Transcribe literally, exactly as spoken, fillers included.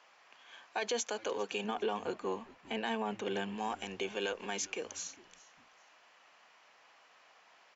I just started working not long ago, and I want to learn more and develop my skills.